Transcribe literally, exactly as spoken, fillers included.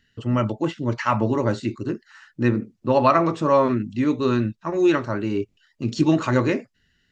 정말 먹고 싶은 걸 다 먹으러 갈 수 있거든. 근데 너가 말한 것처럼 뉴욕은 한국이랑 달리 기본 가격에